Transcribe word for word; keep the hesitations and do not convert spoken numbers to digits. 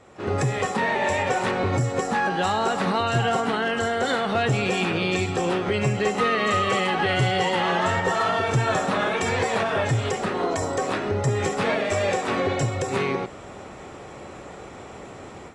Radha Raman Hari Govind Jai Jai.